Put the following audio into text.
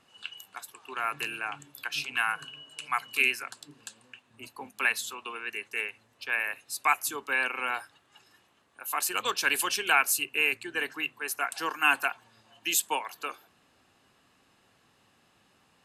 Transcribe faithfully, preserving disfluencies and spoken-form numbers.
la struttura della cascina marchesa, il complesso dove vedete c'è spazio per farsi la doccia, rifocillarsi e chiudere qui questa giornata di sport.